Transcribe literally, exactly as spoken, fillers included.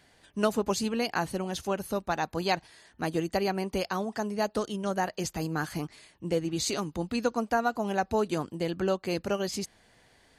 No fue posible hacer un esfuerzo para apoyar mayoritariamente a un candidato y no dar esta imagen de división. Pumpido contaba con el apoyo del bloque progresista